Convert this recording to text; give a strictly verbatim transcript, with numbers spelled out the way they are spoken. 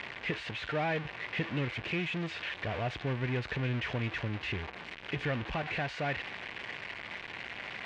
hit subscribe, hit notifications. Got lots more videos coming in twenty twenty-two. If you're on the podcast side,